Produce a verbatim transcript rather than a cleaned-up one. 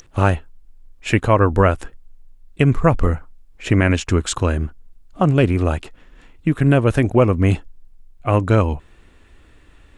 I... She caught her breath. Improper, she managed to exclaim. Unladylike. You can never think well of me. I'll go.